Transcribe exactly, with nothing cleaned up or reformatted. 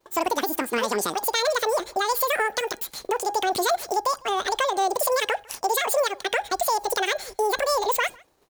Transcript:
Sur le côté de la résistance dans la région, Michel. Oui, c'est un ami de la famille. Il avait seize ans en quarante-quatre. Donc il était quand même plus jeune. Il était euh, à l'école de, du petit séminaire à Caen. Et déjà au séminaire à Caen, avec tous ses petits camarades, ils apprenaient le soir